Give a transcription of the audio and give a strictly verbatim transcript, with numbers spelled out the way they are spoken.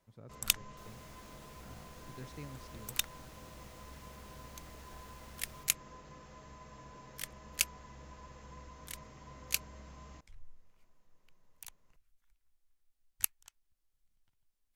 So that's kind of interesting. Uh, but they're stainless steel.